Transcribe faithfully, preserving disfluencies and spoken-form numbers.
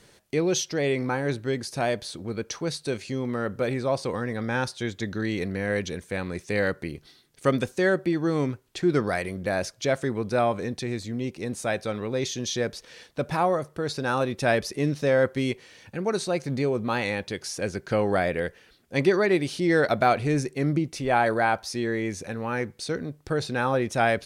illustrating Myers-Briggs types with a twist of humor, but he's also earning a master's degree in marriage and family therapy. From the therapy room to the writing desk, Jeffrey will delve into his unique insights on relationships, the power of personality types in therapy, and what it's like to deal with my antics as a co-writer. And get ready to hear about his M B T I rap series and why certain personality types